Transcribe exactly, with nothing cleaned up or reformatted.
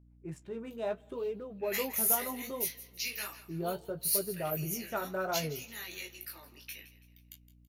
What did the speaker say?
Streaming apps जो एॾो वॾो खज़ानो हूंदो, इहा सचुपचु ॾाढी शानदार आहे।